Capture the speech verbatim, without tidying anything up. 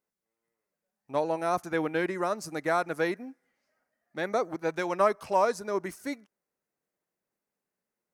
Not long after, there were nudie runs in the Garden of Eden. Remember, there were no clothes and there would be fig